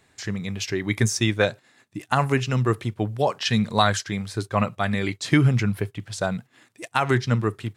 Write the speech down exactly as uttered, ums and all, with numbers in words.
streaming industry, we can see that the average number of people watching live streams has gone up by nearly two hundred fifty percent. The average number of people